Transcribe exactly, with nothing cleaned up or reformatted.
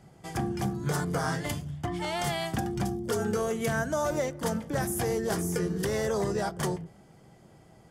más vale. Hey. Cuando ya no le complace, el acelero de a poco.